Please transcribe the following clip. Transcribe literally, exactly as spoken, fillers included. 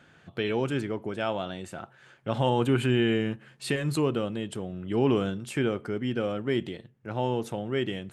北欧这几个国家玩了一下，然后就是先坐的那种游轮去了隔壁的瑞典，然后从瑞典